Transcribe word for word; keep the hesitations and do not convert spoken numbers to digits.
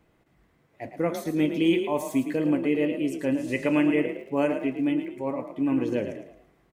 Approximately of fecal material is recommended per treatment for optimum result.